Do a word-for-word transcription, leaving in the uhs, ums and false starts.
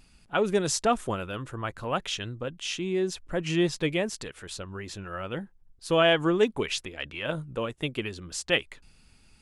I was going to stuff one of them for my collection, but she is prejudiced against it for some reason or other, so I have relinquished the idea, though I think it is a mistake.